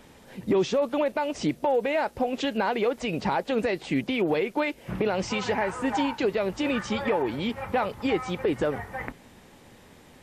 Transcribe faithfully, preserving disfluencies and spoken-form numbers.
有时候更会当起报备啊，通知哪里有警察正在取缔违规，槟榔西施和司机就这样建立起友谊，让业绩倍增。